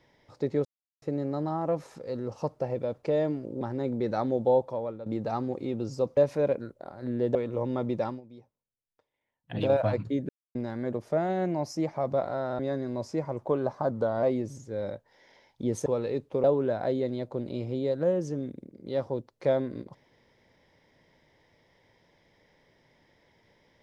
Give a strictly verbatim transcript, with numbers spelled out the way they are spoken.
تخطيط يوصل ان انا اعرف الخط هيبقى بكام، وهناك بيدعموا باقة ولا بيدعموا ايه بالظبط، سافر اللي, اللي هم بيدعموا بيها. ايوه ده فاهم. اكيد نعمله. فنصيحة بقى، يعني نصيحة لكل حد عايز يسافر ولا ايه دولة ايا يكن ايه هي، لازم ياخد كام